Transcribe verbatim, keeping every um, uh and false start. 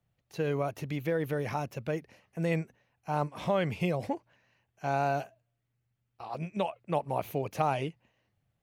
to uh, to be very, very hard to beat. And then um, home hill, uh, uh, not not my forte.